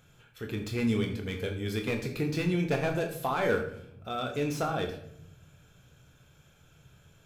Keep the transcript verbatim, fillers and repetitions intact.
for continuing to make that music and to continuing to have that fire uh, inside.